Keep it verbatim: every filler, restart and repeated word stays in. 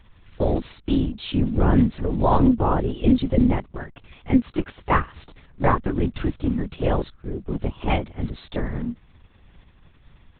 Full speed, she runs her long body into the network and sticks fast, rapidly twisting her tail screw with a head and a stern.